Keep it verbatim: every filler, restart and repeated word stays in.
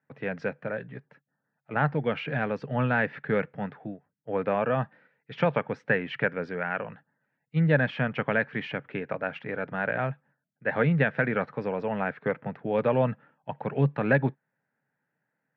ott jegyzettel együtt. Látogass el az onlifekör pont hu oldalra, és csatlakozz te is kedvező áron. Ingyenesen csak a legfrissebb két adást éred már el, de ha ingyen feliratkozol az onlifekör pont hu oldalon, akkor ott a legutóbbi